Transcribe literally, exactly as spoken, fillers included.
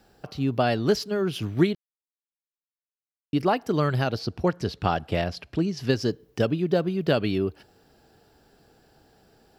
To you by listeners, readers. If you'd like to learn how to support this podcast, please visit w w w